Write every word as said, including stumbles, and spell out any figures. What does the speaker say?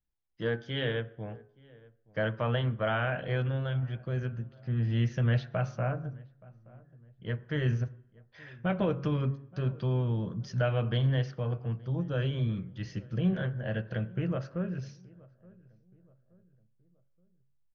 Pior que é, pô. Cara, pra lembrar, eu não lembro de coisa do que eu vi semestre passado. E é peso. Mas, pô, tu, tu, tu se dava bem na escola com tudo aí, em disciplina? Era tranquilo as coisas?